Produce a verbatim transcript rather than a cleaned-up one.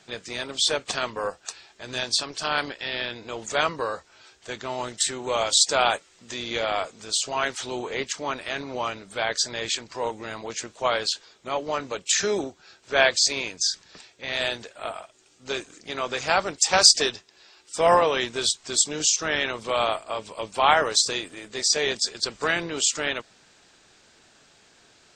at the end of September, and then sometime in November they're going to uh, start the uh, the swine flu H one N one vaccination program, which requires not one but two vaccines. And uh, the you know they haven't tested thoroughly this this new strain of uh, of, of virus. They they say it's it's a brand new strain of